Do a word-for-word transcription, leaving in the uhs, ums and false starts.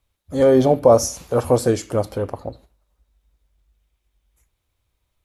Et euh, les gens passent. Et là, je crois que ça y est, je suis plus inspiré par contre.